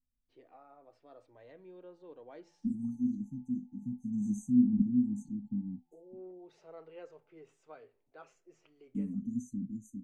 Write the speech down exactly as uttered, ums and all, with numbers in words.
T A, was war das? Miami oder so? Oder Vice? Ja, ich hatte, ich hatte diese San Andreas. Oh, San Andreas auf P S zwei. Das ist Legende. Ja, das ist so, das ist so.